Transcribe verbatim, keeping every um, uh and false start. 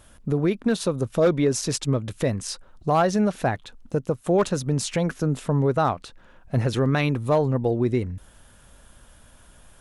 The weakness of the phobia's system of defense lies in the fact that the fort has been strengthened from without and has remained vulnerable within.